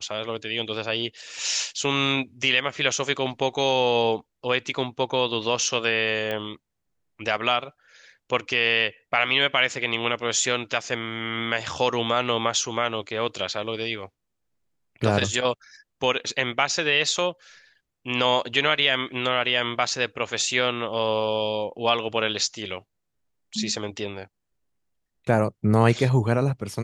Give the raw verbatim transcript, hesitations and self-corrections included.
¿sabes lo que te digo? Entonces ahí es un dilema filosófico un poco, o ético un poco dudoso de, de hablar, porque para mí no me parece que ninguna profesión te hace mejor humano, más humano que otra, ¿sabes lo que te digo? Entonces Claro. yo, por, en base de eso, no, yo no haría, no lo haría en base de profesión o, o algo por el estilo, si se me entiende. Claro, no hay que juzgar a las personas